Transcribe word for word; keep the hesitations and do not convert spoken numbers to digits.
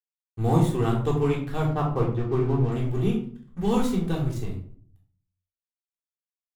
মই চূড়ান্ত পৰীক্ষাৰ চাপ সহ্য কৰিব নোৱাৰিম বুলি বৰ চিন্তা হৈছে।